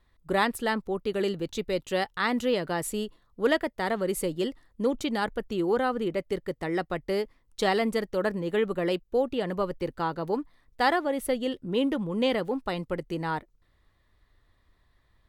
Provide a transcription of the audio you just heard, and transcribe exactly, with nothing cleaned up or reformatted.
Grand slam போட்டிகளில் வெற்றி பெற்ற ஆண்ட்ரே அகாசி, உலகத் தரவரிசையில் நூற்றி நாற்பத்தி ஓராவது இடத்திற்குத் தள்ளப்பட்டு, சேலஞ்சர் தொடர் நிகழ்வுகளைப் போட்டி அனுபவத்திற்காகவும், தரவரிசையில் மீண்டும் முன்னேறவும் பயன்படுத்தினார்.